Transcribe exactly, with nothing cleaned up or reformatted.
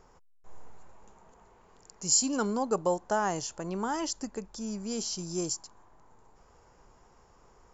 ты сильно много болтаешь понимаешь ты какие вещи есть